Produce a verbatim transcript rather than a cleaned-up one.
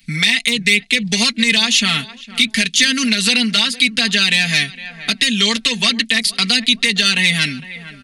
ਮੈਂ ਇਹ ਦੇਖ ਕੇ ਬਹੁਤ ਨਿਰਾਸ਼ ਹਾਂ ਕਿ ਖਰਚਿਆਂ ਨੂੰ ਨਜ਼ਰਅੰਦਾਜ਼ ਕੀਤਾ ਜਾ ਰਿਹਾ ਹੈ ਅਤੇ ਲੋੜ ਤੋਂ ਵੱਧ ਟੈਕਸ ਅਦਾ ਕੀਤੇ ਜਾ ਰਹੇ ਹਨ।